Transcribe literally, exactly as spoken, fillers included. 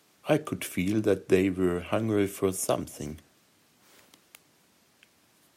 I could feel that they were hungry for something.